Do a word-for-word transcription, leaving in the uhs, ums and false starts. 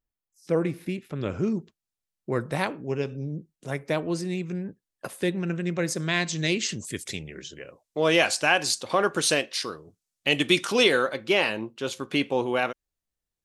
thirty feet from the hoop, where that would have, like, that wasn't even a figment of anybody's imagination fifteen years ago. Well, yes, that is one hundred percent true. And to be clear, again, just for people who haven't